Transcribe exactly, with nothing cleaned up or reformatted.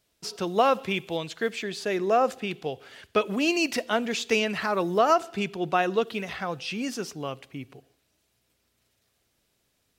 to love people, and scriptures say love people. But we need to understand how to love people by looking at how Jesus loved people.